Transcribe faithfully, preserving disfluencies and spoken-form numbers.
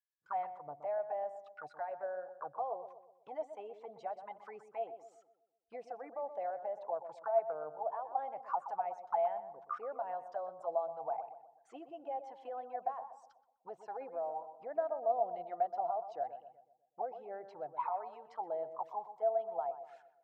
Plan from a therapist, prescriber, or both in a safe and judgment-free space. Your Cerebral therapist or prescriber will outline a customized plan with clear milestones along the way, so you can get to feeling your best. With Cerebral, you're not alone in your mental health journey. We're here to empower you to live a fulfilling life.